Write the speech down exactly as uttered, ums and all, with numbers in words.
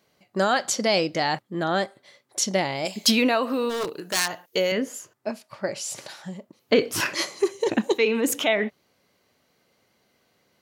Not today, Death. Not today. Do you know who that is? Of course not. It's a famous character.